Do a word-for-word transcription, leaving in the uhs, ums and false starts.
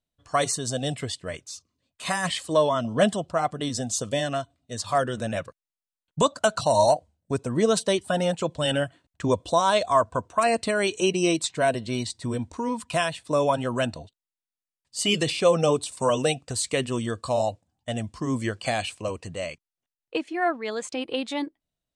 prices and interest rates. Cash flow on rental properties in Savannah is harder than ever. Book a call with the Real Estate Financial Planner to apply our proprietary eighty-eight strategies to improve cash flow on your rentals. See the show notes for a link to schedule your call and improve your cash flow today. If you're a real estate agent,